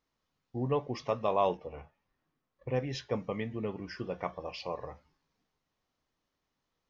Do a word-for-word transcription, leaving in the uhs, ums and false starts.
L'un al costat de l'altre, previ escampament d'una gruixuda capa de sorra.